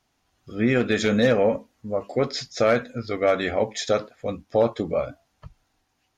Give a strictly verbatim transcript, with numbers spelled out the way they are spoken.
Rio de Janeiro war kurze Zeit sogar die Hauptstadt von Portugal.